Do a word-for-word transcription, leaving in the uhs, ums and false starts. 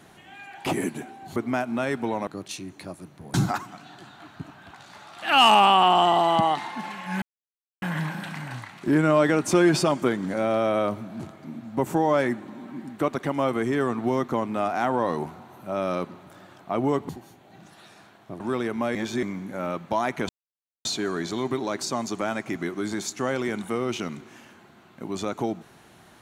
Kid. With Matt Nable on a... Got you covered, boy. Oh. You know, I got to tell you something. Uh, before I got to come over here and work on uh, Arrow, uh, I worked a really amazing uh, biker series, a little bit like Sons of Anarchy, but it was the Australian version. It was uh, called